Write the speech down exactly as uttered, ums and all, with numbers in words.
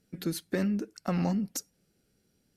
to spend a month.